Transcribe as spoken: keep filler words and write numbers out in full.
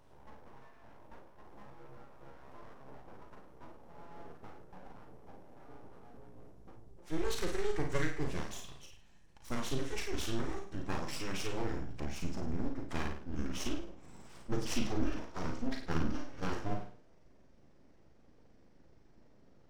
Φίλες και φίλοι του Βαϊκού, γεια σας. Θα συνεχίσουμε σήμερα την παρουσίαση όλων των συμφωνιών του Καρπουλίση με τη συμφωνία αριθμός πέντε έχω.